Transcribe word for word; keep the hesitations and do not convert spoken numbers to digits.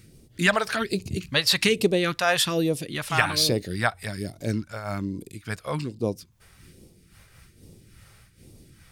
Ja, maar dat kan ik. ik... Maar ze keken bij jou thuis al, je, je vader? Ja, zeker. Ja, ja, ja. En um, ik weet ook nog dat